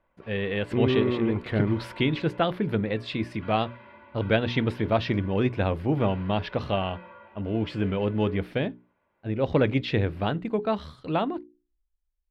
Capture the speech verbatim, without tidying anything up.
עצמו שהם קיבלו סקין של סטארפילד, ומאיזושהי סיבה הרבה אנשים בסביבה שלי מאוד התלהבו וממש ככה אמרו שזה מאוד מאוד יפה. אני לא יכול להגיד שהבנתי כל כך למה,